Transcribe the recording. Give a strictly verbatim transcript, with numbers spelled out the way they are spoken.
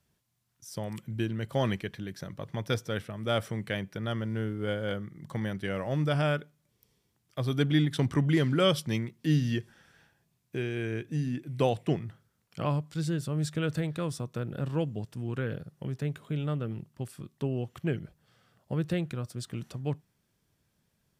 som bilmekaniker till exempel. Att man testar fram, det här funkar inte. Nej, men nu eh, kommer jag inte göra om det här. Alltså det blir liksom problemlösning i, eh, i datorn. Ja, precis. Om vi skulle tänka oss att en, en robot vore, om vi tänker skillnaden på då och nu. Om vi tänker att vi skulle ta bort